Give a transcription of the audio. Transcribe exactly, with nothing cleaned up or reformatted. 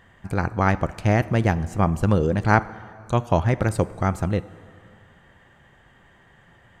ตลาดวายพอดแคสต์มาอย่างสม่ำเสมอนะครับก็ขอให้ประสบความสำเร็จ